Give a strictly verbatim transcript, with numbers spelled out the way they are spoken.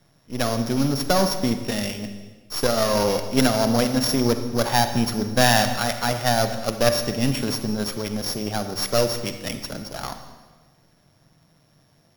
you know, I'm doing the spell speed thing, so, you know, I'm waiting to see what, what happens with that. I, I have a vested interest in this, waiting to see how the spell speed thing turns out.